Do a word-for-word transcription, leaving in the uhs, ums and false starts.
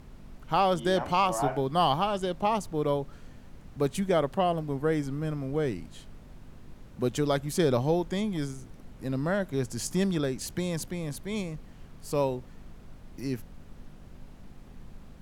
How is yeah, that possible? Right. No, how is that possible though? But you got a problem with raising minimum wage. But you're like you said, the whole thing is in America is to stimulate, spend, spend, spend. So if